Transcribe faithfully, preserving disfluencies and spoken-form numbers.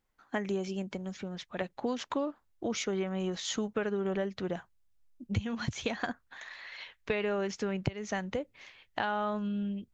Al día siguiente nos fuimos para Cusco. Uy, oye, me dio súper duro la altura. Demasiado, pero estuvo interesante.